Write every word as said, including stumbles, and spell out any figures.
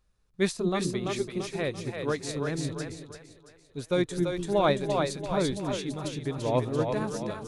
Mister Lumby shook his head with great solemnity, as though to imply that he supposed that she must have been rather a dazzler.